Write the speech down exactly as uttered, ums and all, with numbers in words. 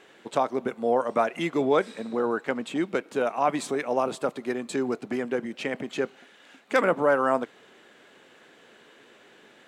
We'll talk a little bit more about Eaglewood and where we're coming to you, but uh, obviously a lot of stuff to get into with the B M W Championship coming up right around the